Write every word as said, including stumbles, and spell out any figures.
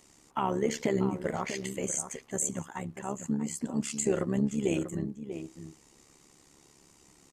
Alle stellen überrascht fest, dass sie noch einkaufen müssen und stürmen die Läden.